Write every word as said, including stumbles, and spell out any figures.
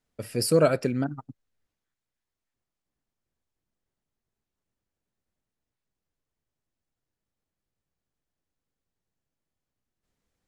في سرعة الماء.